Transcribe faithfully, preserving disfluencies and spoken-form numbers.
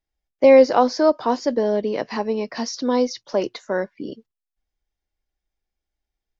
There is also a possibility of having a customized plate for a fee.